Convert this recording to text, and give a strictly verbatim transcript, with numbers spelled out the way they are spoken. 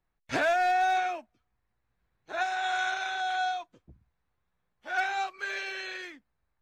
Help! Help! Help me!